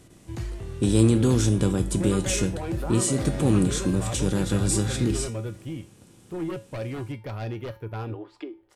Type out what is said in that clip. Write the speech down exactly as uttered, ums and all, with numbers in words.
И я не должен давать тебе отчет. Если ты помнишь, мы вчера разошлись.